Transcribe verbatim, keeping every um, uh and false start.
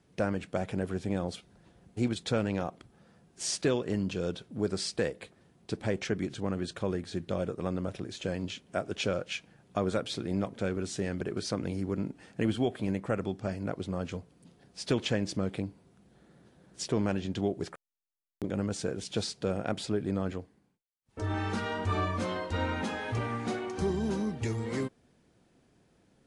damaged back and everything else. He was turning up, still injured, with a stick, to pay tribute to one of his colleagues who died at the London Metal Exchange at the church. I was absolutely knocked over to see him, but it was something he wouldn't... And he was walking in incredible pain. That was Nigel. Still chain-smoking. Still managing to walk with... I'm going to miss it. It's just uh, absolutely Nigel.